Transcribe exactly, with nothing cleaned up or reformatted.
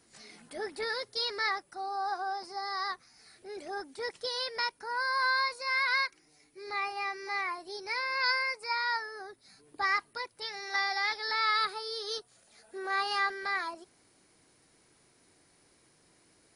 Tuk-tuki ma cosa, tuk-tuki ma cosa, Maya Marina jau, Papa tinggal lagla hai, Maya Marina.